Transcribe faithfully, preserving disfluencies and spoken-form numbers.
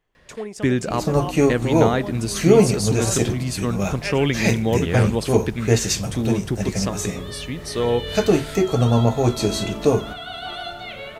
build up every night in the streets as soon as the police weren't controlling anymore because it was forbidden to, to put something on the street. So